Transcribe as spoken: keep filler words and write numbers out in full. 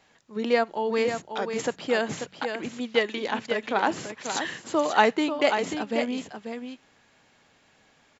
William always, William always uh, disappears, uh, disappears immediately, immediately after class. After class. So I think so that I is think a very, a very